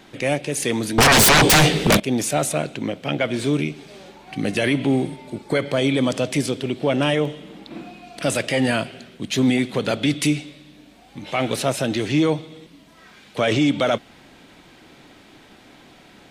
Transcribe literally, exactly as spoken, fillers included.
peke yake, sehemu zingine zote, lakini sasa tumepanga vizuri, tumejaribu kukwepa ile matatizo tulikuwa nayo. Sasa Kenya uchumi iko dhabiti, mpango sasa ndio hiyo. Kwa hii barabara